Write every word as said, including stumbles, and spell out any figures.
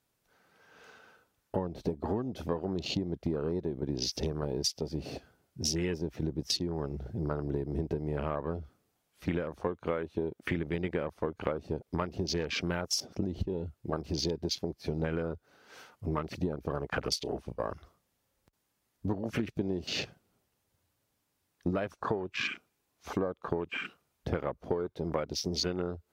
Und der Grund, warum ich hier mit dir rede über dieses Thema, ist, dass ich sehr, sehr viele Beziehungen in meinem Leben hinter mir habe. Viele erfolgreiche, viele weniger erfolgreiche, manche sehr schmerzliche, manche sehr dysfunktionelle und manche, die einfach eine Katastrophe waren. Beruflich bin ich Life Coach, Flirt Coach, Therapeut im weitesten Sinne,